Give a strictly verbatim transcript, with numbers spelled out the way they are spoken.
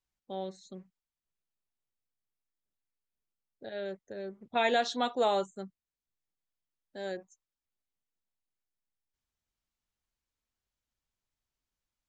Olsun. Evet, evet. Paylaşmak lazım. Evet.